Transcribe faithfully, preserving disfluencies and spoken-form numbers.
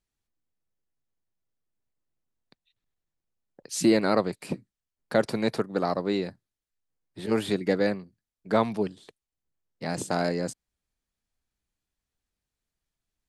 سي ان ارابيك، كارتون نتورك بالعربية، جورج الجبان، جامبل. يا سا يا